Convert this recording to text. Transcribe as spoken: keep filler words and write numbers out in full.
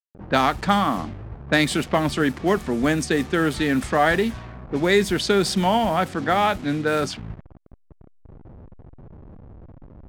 dot com. Thanks for sponsor report for Wednesday, Thursday, and Friday. The waves are so small, I forgot, and uh,